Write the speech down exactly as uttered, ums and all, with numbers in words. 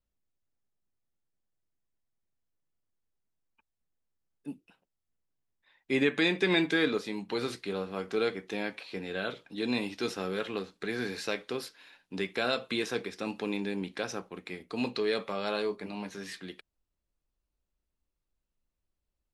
Independientemente de los impuestos que la factura que tenga que generar, yo necesito saber los precios exactos de cada pieza que están poniendo en mi casa, porque ¿cómo te voy a pagar algo que no me estás explicando?